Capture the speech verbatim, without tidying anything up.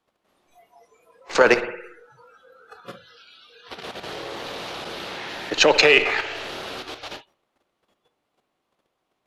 Freddie? It's okay.